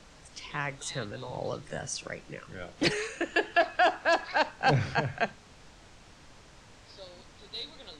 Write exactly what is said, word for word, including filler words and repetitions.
tagged him in all of this right now. Yeah. So today we're going to